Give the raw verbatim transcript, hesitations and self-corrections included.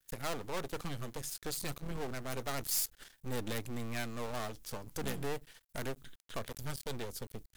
ser allvarligt. Jag kommer från västkusten, jag kommer ihåg när vi hade varvsnedläggningen och allt sånt. Och det, det, ja, det är klart att det fanns en del som fick